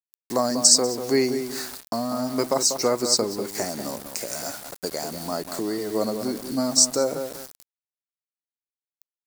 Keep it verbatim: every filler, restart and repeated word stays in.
line, so we, I'm a bus driver, so I cannot care. Began my career on a route master.